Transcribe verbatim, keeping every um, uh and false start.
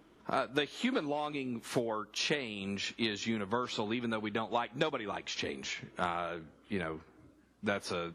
Uh, the human longing for change is universal, even though we don't like, nobody likes change. Uh, you know, that's a,